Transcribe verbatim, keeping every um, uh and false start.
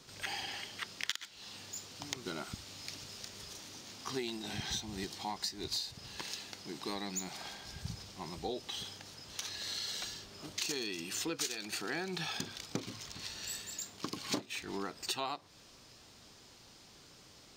We're going to clean the, some of the epoxy that's we've got on the on the bolt. Okay, flip it end for end. Make sure we're at the top.